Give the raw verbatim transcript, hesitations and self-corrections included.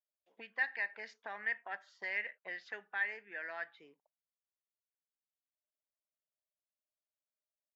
Sospita que aquest home pot ser el seu pare biològic.